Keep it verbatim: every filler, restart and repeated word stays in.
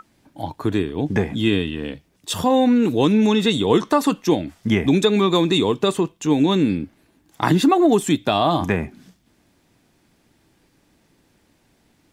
아, 그래요? 네. 예, 예. 처음 원문이 이제 열다섯 종, 예. 농작물 가운데 열다섯 종은 안심하고 먹을 수 있다. 네.